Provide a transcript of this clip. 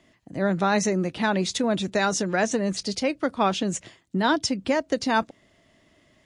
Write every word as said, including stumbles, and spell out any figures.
They're advising the county's two hundred thousand residents to take precautions not to get the tap